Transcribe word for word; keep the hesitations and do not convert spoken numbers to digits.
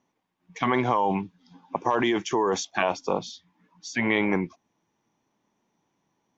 Coming home, a party of tourists passed us, singing and